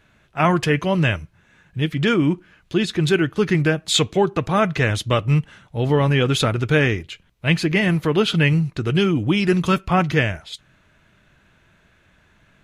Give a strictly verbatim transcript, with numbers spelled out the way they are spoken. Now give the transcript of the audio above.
our take on them. And if you do, please consider clicking that Support the Podcast button over on the other side of the page. Thanks again for listening to the new Weed and Cliff Podcast.